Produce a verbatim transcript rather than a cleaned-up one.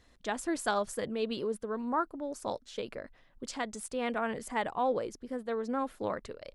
Jess herself said maybe it was the remarkable salt shaker, which had to stand on its head always because there was no floor to it.